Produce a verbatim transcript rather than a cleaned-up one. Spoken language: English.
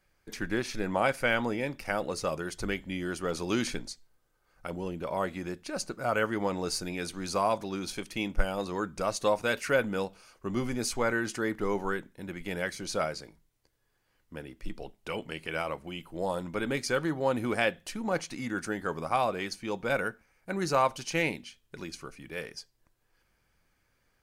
a tradition in my family and countless others to make New Year's resolutions. I'm willing to argue that just about everyone listening is resolved to lose fifteen pounds or dust off that treadmill, removing the sweaters draped over it, and to begin exercising. Many people don't make it out of week one, but it makes everyone who had too much to eat or drink over the holidays feel better and resolve to change, at least for a few days.